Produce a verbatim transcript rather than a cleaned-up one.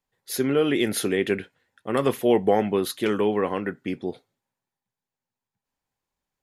Similarly insulated, another four bombers killed over a hundred people.